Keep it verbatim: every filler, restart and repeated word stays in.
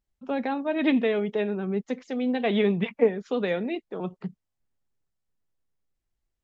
本当は頑張れるんだよみたいなのはめちゃくちゃみんなが言うんで、そうだよねって思って。